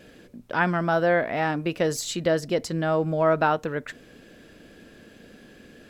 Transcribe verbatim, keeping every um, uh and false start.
I'm her mother, and because she does get to know more about the recruit.